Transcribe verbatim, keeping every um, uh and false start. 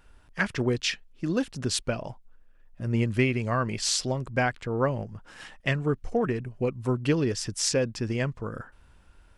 After which he lifted the spell, and the invading army slunk back to Rome and reported what Virgilius had said to the emperor.